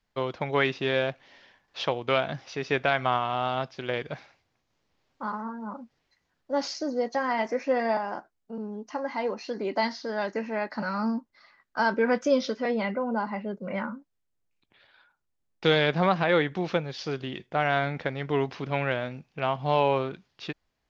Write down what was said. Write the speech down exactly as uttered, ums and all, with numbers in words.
就通过一些手段写写代码啊之类的。啊，那视觉障碍就是，嗯，他们还有视力，但是就是可能，呃，比如说近视特别严重的，还是怎么样？对，他们还有一部分的视力，当然肯定不如普通人。然后